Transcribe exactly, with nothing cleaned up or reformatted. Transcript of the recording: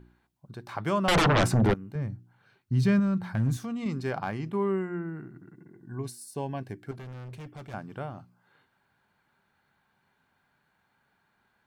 어제 다변화라고 말씀드렸는데 이제는 단순히 이제 아이돌로서만 대표되는 케이팝이 아니라